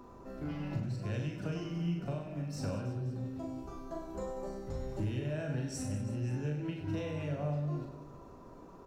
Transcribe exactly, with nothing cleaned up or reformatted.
Nu skal i krig, kongen sold. Det er vel sandheden, mit kære.